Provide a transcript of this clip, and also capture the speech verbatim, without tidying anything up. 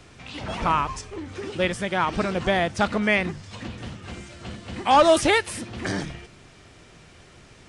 Popped. Lay this nigga out. Put him to bed. Tuck him in. All those hits.